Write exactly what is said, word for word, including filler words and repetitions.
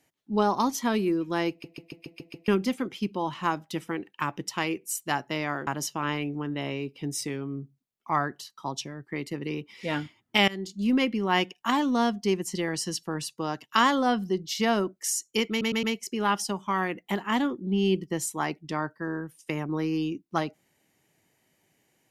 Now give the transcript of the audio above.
Well, I'll tell you, like, you know, different people have different appetites that they are satisfying when they consume art, culture, creativity. Yeah. And you may be like, I love David Sedaris's first book. I love the jokes. It may, may, makes me laugh so hard. And I don't need this like darker family, like